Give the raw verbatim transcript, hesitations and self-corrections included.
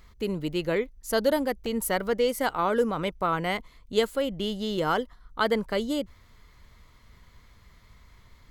தின் விதிகள் சதுரங்கத்தின் சர்வதேச ஆளும் அமைப்பான F I D E all அதன் கையே.